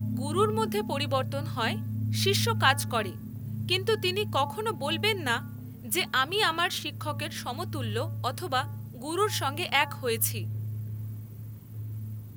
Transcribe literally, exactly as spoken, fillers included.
গুরুর মধ্যে পরিবর্তন হয়, শিষ্য কাজ করে, কিন্তু তিনি কখনো বলবেন না যে আমি আমার শিক্ষকের সমতুল্য অথবা গুরুর সঙ্গে এক হয়েছি।